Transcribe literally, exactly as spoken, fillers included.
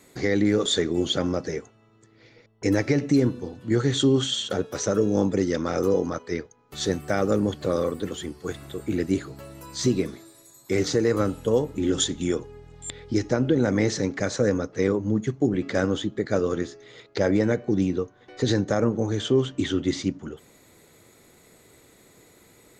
Evangelio según San Mateo. En aquel tiempo vio Jesús al pasar un hombre llamado Mateo, sentado al mostrador de los impuestos, y le dijo: sígueme. Él se levantó y lo siguió. Y estando en la mesa en casa de Mateo, muchos publicanos y pecadores que habían acudido se sentaron con Jesús y sus discípulos.